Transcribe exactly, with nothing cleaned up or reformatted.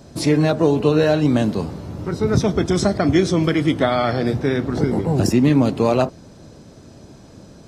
Cierne a productos de alimentos. Personas sospechosas también son verificadas en este procedimiento. Así mismo, de todas las